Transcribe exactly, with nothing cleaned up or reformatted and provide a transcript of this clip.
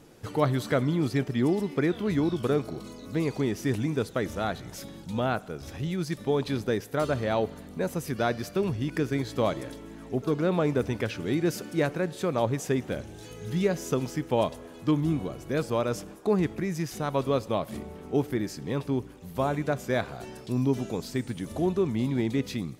Percorre os caminhos entre Ouro Preto e Ouro Branco. Venha conhecer lindas paisagens, matas, rios e pontes da Estrada Real nessas cidades tão ricas em história. O programa ainda tem cachoeiras e a tradicional receita. Viação Cipó, domingo às dez horas, com reprise sábado às nove. Oferecimento Vale da Serra, um novo conceito de condomínio em Betim.